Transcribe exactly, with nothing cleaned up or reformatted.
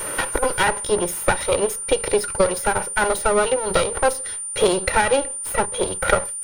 რომ ადგილის სახელის ფიქრის გორის ამოსავალი უნდა იყოს ფეიქარი, საფეიქრო.